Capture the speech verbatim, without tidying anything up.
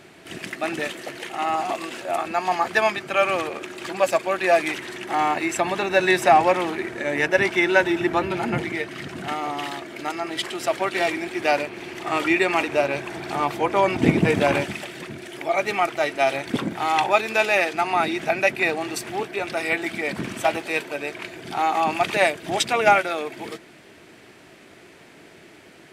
ಬಂದೆ. ನಮ್ಮ ಮಾಧ್ಯಮ ಮಿತ್ರರು ತುಂಬ ಸಪೋರ್ಟಿವ್ ಆಗಿ ಈ ಸಮುದ್ರದಲ್ಲಿ ಸಹ ಅವರು ಹೆದರಿಕೆ ಇಲ್ಲದೆ ಇಲ್ಲಿ ಬಂದು ನನ್ನೊಟ್ಟಿಗೆ ನನ್ನನ್ನು ಇಷ್ಟು ಸಪೋರ್ಟಿವ್ ಆಗಿ ನಿಂತಿದ್ದಾರೆ, ವಿಡಿಯೋ ಮಾಡಿದ್ದಾರೆ, ಫೋಟೋವನ್ನು ತೆಗಿತಾ ಇದ್ದಾರೆ, ವರದಿ ಮಾಡ್ತಾ ಇದ್ದಾರೆ. ಅವರಿಂದಲೇ ನಮ್ಮ ಈ ತಂಡಕ್ಕೆ ಒಂದು ಸ್ಫೂರ್ತಿ ಅಂತ ಹೇಳಲಿಕ್ಕೆ ಸಾಧ್ಯತೆ ಇರ್ತದೆ. ಮತ್ತು ಕೋಸ್ಟಲ್ ಗಾರ್ಡ್